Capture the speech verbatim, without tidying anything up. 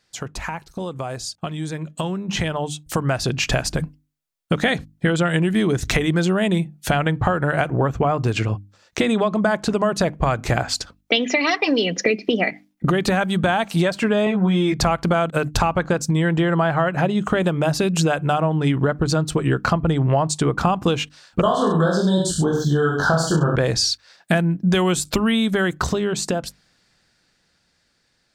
It's her tactical advice on using owned channels for message testing. Okay, here's our interview with Katie Mizraeny, founding partner at Worthwhile Digital. Katie, welcome back to the Martech Podcast. Thanks for having me. It's great to be here. Great to have you back. Yesterday, we talked about a topic that's near and dear to my heart. How do you create a message that not only represents what your company wants to accomplish, but also resonates with your customer base? And there was three very clear steps.